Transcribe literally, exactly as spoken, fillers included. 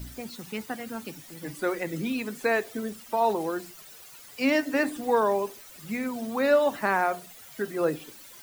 して処刑されるわけですよね。And so, and he even said to his followers, in this world you will have tribulation.